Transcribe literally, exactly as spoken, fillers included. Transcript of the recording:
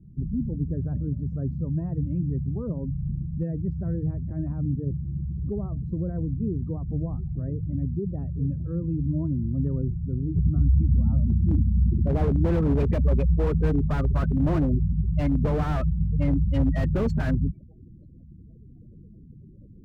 the people because I was just like so mad and angry at the world that I just started ha kind of having to go out. So what I would do is go out for walks, right? And I did that in the early morning when there was the least amount of people out on the street. Like I would literally wake up like at four thirty, five o'clock in the morning and go out, and, and at those times